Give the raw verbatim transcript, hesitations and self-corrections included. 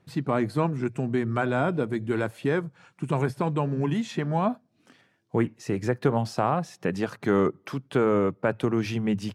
Si par exemple je tombais malade avec de la fièvre tout en restant dans mon lit chez moi? Oui, c'est exactement ça. C'est-à-dire que toute euh, pathologie médicale